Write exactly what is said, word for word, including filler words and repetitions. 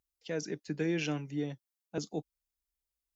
که از ابتدای ژانویه از